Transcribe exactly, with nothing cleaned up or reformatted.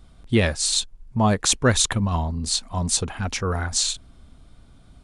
"Yes, my express commands," answered Hatteras.